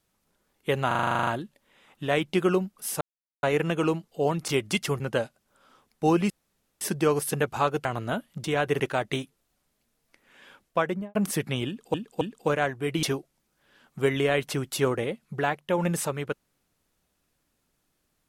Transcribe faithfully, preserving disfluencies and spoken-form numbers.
എന്നാൽ ലൈറ്റുകളും സൈറണുകളും on judge ചൂണ്ടുന്നത് പോലീസ് ഉദ്യോഗസ്ഥന്റെ ഭാഗത്താണെന്ന് ജിയാദിര് കാട്ടി. പടിഞ്ഞാറൻ സിഡ്നിയിൽ ഒരാൾ വെടിവെച്ചു. വെള്ളിയാഴ്ച ഉച്ചയോടെ ബ്ലാക്ക് ടൗണിന് സമീപ